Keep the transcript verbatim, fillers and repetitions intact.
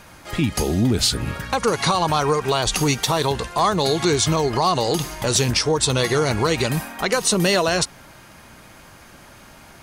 People listen. After a column I wrote last week titled, Arnold is no Ronald, as in Schwarzenegger and Reagan, I got some mail asking